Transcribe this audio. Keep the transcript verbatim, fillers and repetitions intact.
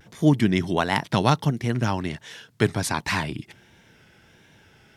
พูดอยู่ในหัวแล้วแต่ว่าคอนเทนต์เราเนี่ยเป็นภาษาไทย